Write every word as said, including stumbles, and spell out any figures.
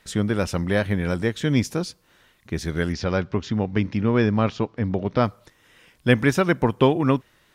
de la Asamblea General de Accionistas, que se realizará el próximo veintinueve de marzo en Bogotá. La empresa reportó una